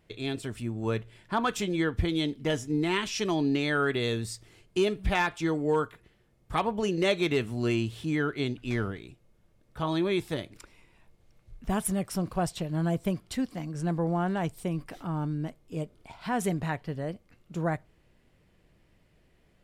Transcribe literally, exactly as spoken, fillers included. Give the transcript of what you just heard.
answer, if you would, how much, in your opinion, does national narratives impact your work, probably negatively, here in Erie? Colleen, what do you think? That's an excellent question. And I think two things. Number one, I think um, it has impacted it direct